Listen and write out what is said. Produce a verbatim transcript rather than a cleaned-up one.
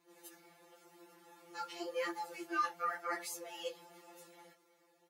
Okay, now that we've got our arcs made,